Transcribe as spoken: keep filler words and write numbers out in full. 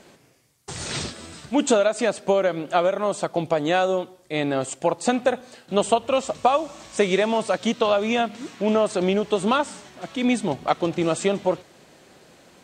Muchas gracias por um, habernos acompañado en uh, SportsCenter. Nosotros, Pau, seguiremos aquí todavía unos minutos más, aquí mismo, a continuación, por